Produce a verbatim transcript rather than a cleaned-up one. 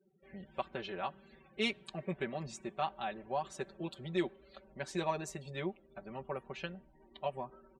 puis partagez-la. Et en complément, n'hésitez pas à aller voir cette autre vidéo. Merci d'avoir regardé cette vidéo. À demain pour la prochaine. Au revoir.